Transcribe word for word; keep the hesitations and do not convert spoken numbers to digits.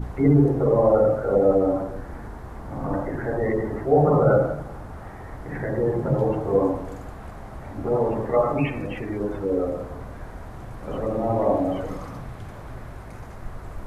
Первого, исходя из опыта, исходя из того, что было уже пропущено через журналы наших